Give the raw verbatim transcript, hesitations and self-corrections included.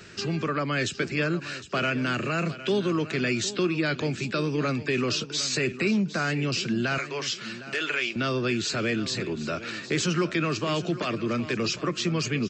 Un programa especial para narrar todo lo que la historia ha concitado durante los setenta años largos del reinado de Isabel segunda. Eso es lo que nos va a ocupar durante los próximos minutos.